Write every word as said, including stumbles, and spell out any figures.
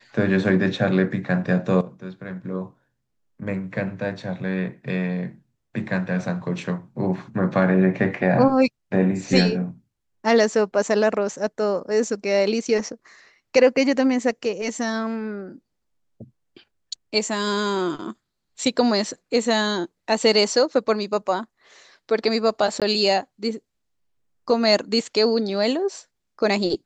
Entonces yo soy de echarle picante a todo. Entonces, por ejemplo, me encanta echarle eh, picante al sancocho. Uf, me parece que queda Uy, sí, delicioso. a las sopas, al arroz, a todo, eso queda delicioso. Creo que yo también saqué esa, mm, esa, sí, como es, esa, hacer eso fue por mi papá, porque mi papá solía dis- comer disque buñuelos con ají.